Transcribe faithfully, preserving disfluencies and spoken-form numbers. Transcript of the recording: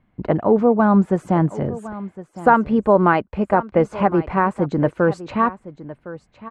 and overwhelms the senses. Some people might pick up this heavy passage in the first chapter